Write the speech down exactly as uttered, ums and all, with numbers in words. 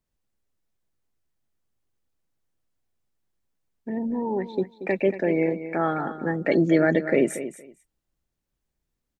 これも引っ掛けというか、なんか意地悪クイズ。